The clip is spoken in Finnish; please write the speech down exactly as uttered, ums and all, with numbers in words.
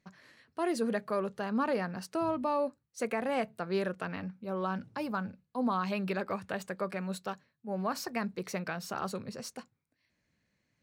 parisuhdekouluttaja Marianna Ståhlbau sekä Reetta Virtanen, jolla on aivan omaa henkilökohtaista kokemusta muun muassa kämppiksen kanssa asumisesta.